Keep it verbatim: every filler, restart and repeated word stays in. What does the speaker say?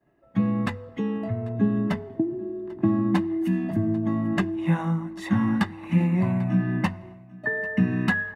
여전히